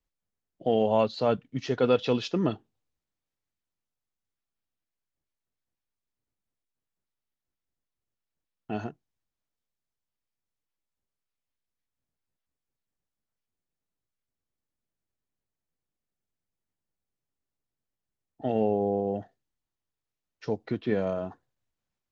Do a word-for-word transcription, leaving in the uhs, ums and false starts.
Oha, saat üçe kadar çalıştın mı? Aha. Oo, çok kötü ya.